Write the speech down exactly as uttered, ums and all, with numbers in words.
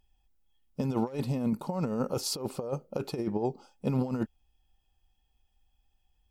In the right-hand corner, a sofa, a table, and one or